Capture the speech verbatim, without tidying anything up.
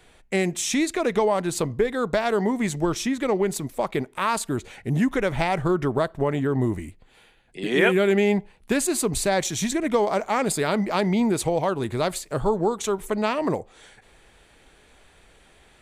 And she's going to go on to some bigger, badder movies where she's going to win some fucking Oscars, and you could have had her direct one of your movie. Yep. You know what I mean? This is some sad shit. She's going to go, honestly, I'm, I mean this wholeheartedly, because I've her works are phenomenal.